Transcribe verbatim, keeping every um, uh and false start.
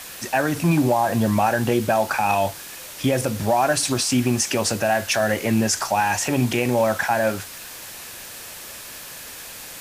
everything you want in your modern day bell cow. He has the broadest receiving skill set that I've charted in this class. Him and Gainwell are kind of